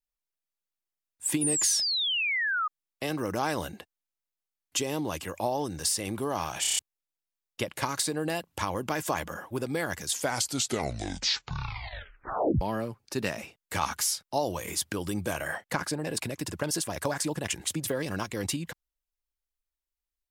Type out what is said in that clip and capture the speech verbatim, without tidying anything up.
Phoenix, and Rhode Island. Jam like you're all in the same garage. Get Cox Internet powered by fiber with America's fastest download speed. Tomorrow, today. Cox, always building better. Cox Internet is connected to the premises via coaxial connection. Speeds vary and are not guaranteed.